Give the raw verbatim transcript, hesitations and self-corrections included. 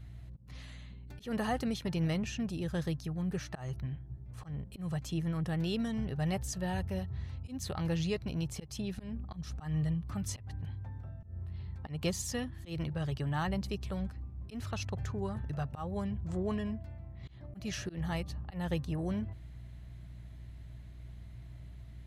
Ich unterhalte mich mit den Menschen, die ihre Region gestalten. Von innovativen Unternehmen über Netzwerke hin zu engagierten Initiativen und spannenden Konzepten. Meine Gäste reden über Regionalentwicklung, Infrastruktur, über Bauen, Wohnen und die Schönheit einer Region,